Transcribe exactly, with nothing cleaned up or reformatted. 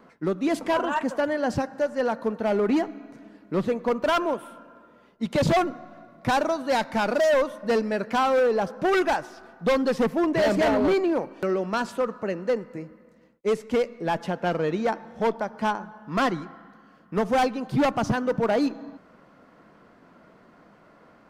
Los diez carros que están en las actas de la Contraloría, los encontramos. ¿Y qué son? Carros de acarreos del mercado de las pulgas, donde se funde ese aluminio. Pero lo más sorprendente es que la chatarrería J K Mari no fue alguien que iba pasando por ahí.